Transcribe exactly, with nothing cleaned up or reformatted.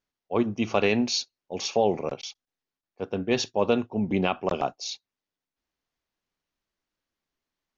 O indiferents els folres, que també es poden combinar plegats.